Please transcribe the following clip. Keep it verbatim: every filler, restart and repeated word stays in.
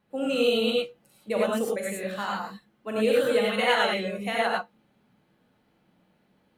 พรุ่งนี้เดี๋ยววันศุกร์ไปซื้อค่ะวันนี้ก็คือยังไม่ได้อะไรเลยแค่แบบ